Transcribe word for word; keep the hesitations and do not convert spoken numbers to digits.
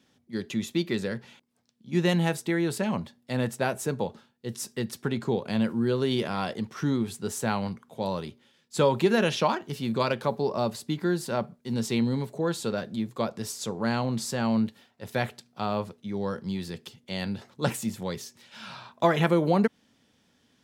your two speakers there, you then have stereo sound. And it's that simple. It's it's pretty cool, and it really uh, improves the sound quality. So give that a shot if you've got a couple of speakers uh, in the same room, of course, so that you've got this surround sound effect of your music and Lexi's voice. All right, have a wonderful